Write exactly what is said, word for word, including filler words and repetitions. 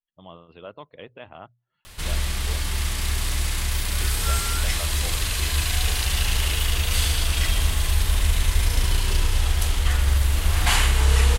Ja mä olin sillä, että okei, tehdään. Ja sitten kanssa